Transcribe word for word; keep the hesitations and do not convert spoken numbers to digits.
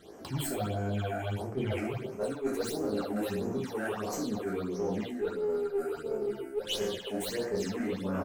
Tous, euh, on peut la jouer. Bah, de toute façon, on a beaucoup de premières parties, donc aujourd'hui, la chaîne concert, elle est